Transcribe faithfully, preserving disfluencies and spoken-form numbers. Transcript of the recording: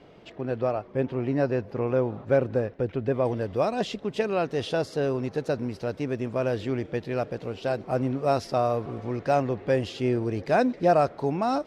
cu Hunedoara pentru linia de troleu verde pentru Deva-Hunedoara și cu celelalte șase unități administrative din Valea Jiului, Petrila, Petroșani, Aninasa, Vulcan, Lupen și Uricani. Iar acum